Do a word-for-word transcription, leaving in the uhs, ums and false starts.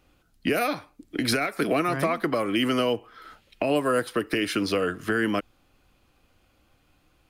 Yeah, exactly. Why not right? talk about it, even though all of our expectations are very much